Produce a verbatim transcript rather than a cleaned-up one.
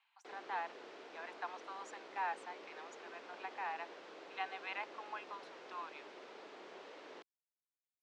tratar y ahora estamos todos en casa y tenemos que vernos la cara y la nevera es como el consultorio.